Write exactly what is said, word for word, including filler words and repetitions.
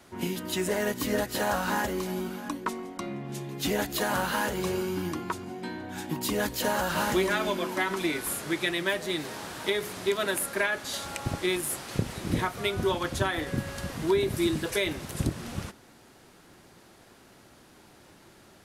Icyizere kiracyahari, kiracyahari, kiracyahari. We have our families. We can imagine if even a scratch is happening to our child, we feel the pain.